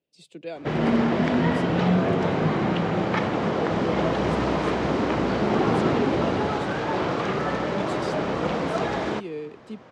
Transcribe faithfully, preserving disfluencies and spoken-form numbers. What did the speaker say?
de studerende. De, de